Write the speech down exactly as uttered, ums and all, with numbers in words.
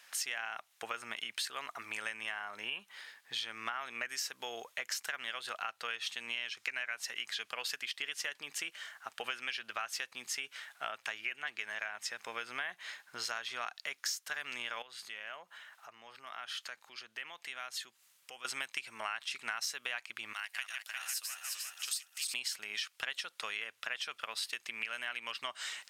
povedzme Y a mileniáli, že mali medzi sebou extrémny rozdiel a to ešte nie, že generácia X, že proste tí štyridsiatnici a povedzme, že dvadsiatnici, tá jedna generácia povedzme, zažila extrémny rozdiel a možno až takú, že demotiváciu povedzme tých mladších na sebe, aký by mákať a pracovať. Čo si ty myslíš? Prečo to je? Prečo proste tí mileniáli možno